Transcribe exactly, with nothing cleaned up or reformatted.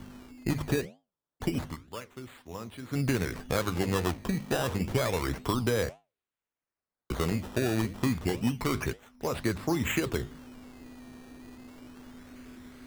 It's called Poultry breakfast, lunches, and dinners, averaging over two thousand calories per day. And each four-week food kit you purchase, plus get free shipping.